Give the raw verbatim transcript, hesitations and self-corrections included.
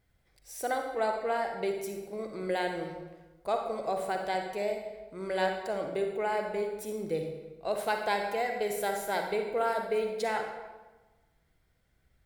Srang kula-kula becikun mlanu kokun ofatake mlakang bekula becinde ofatake besasa bekula beja